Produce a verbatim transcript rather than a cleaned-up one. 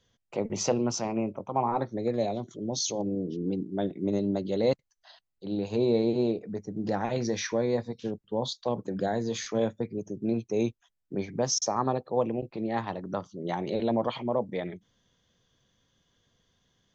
كمثال مثلا، يعني انت طبعا عارف مجال الاعلام في مصر هو من من من المجالات اللي هي ايه، بتبقى عايزه شويه فكره واسطه، بتبقى عايزه شويه فكره ان انت ايه، مش بس عملك هو اللي ممكن يأهلك ده، يعني الا من رحم ربي يعني.